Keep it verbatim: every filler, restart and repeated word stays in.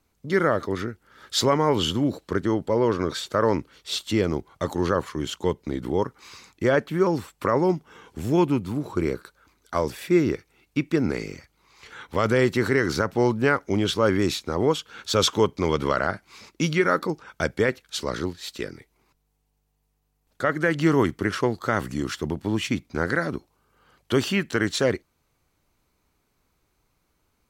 Геракл же сломал с двух противоположных сторон стену, окружавшую скотный двор, и отвел в пролом воду двух рек — Алфея и Пенея. Вода этих рек за полдня унесла весь навоз со скотного двора, и Геракл опять сложил стены. Когда герой пришел к Авгию, чтобы получить награду, то хитрый царь